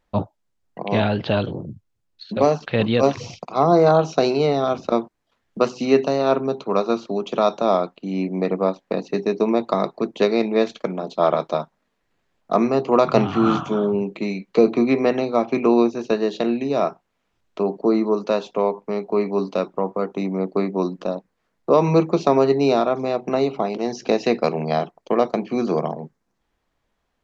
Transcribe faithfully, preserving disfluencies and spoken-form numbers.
ओ, क्या और हाल चाल। सब बस खैरियत। बस हाँ यार, सही है यार सब। बस ये था यार, मैं थोड़ा सा सोच रहा था कि मेरे पास पैसे थे तो मैं कहाँ कुछ जगह इन्वेस्ट करना चाह रहा था। अब मैं थोड़ा कंफ्यूज हाँ। हूँ कि क- क्योंकि मैंने काफी लोगों से सजेशन लिया। तो कोई बोलता है स्टॉक में, कोई बोलता है प्रॉपर्टी में, कोई बोलता है। तो अब मेरे को समझ नहीं आ रहा मैं अपना ये फाइनेंस कैसे करूँ यार, थोड़ा कंफ्यूज हो रहा हूँ।